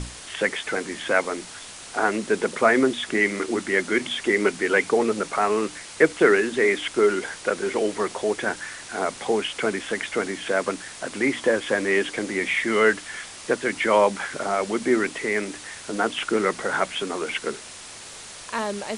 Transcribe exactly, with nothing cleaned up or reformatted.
six twenty-seven. And the deployment scheme would be a good scheme. It'd be like going on the panel. If there is a school that is over quota uh, post twenty-six twenty-seven, at least S N As can be assured that their job uh, would be retained in that school or perhaps another school. Um, I